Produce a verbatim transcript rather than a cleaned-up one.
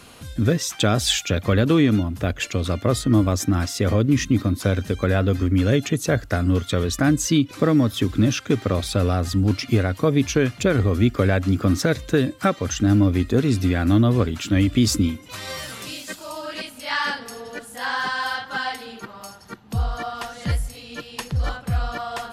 Весь час ще колядуємо, так що запросимо вас на сьогоднішні концерти колядок в Мілейчицях та Nurciowej станції, промоцію книжки про села Збуч і Раковичі, чергові колядні концерти, а почнемо від різдвяно-новорічної пісні.